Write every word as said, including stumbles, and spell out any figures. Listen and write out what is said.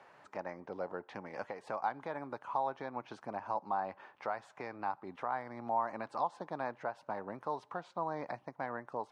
getting delivered to me. Okay, so I'm getting the collagen, which is going to help my dry skin not be dry anymore, and it's also going to address my wrinkles. Personally, I think my wrinkles